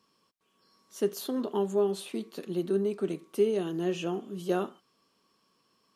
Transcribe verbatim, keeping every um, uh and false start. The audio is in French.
Cette sonde envoie ensuite les données collectées à un agent via '.